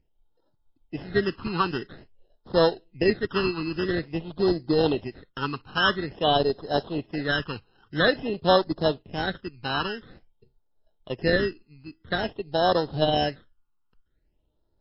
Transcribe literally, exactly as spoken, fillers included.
This is in the two hundreds. So basically, when you're doing this, this is doing damage. It's, on the positive side, it's actually free radical. Largely in part because plastic bottles, okay, the plastic bottles have